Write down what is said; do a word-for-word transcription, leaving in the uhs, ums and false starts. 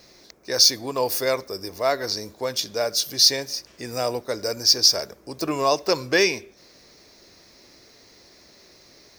que assegura a oferta de vagas em quantidade suficiente e na localidade necessária. O tribunal também